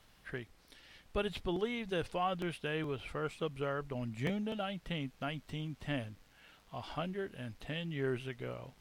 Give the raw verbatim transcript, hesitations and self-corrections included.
tree. But it's believed that Father's Day was first observed on June the nineteenth, nineteen ten, one hundred ten years ago.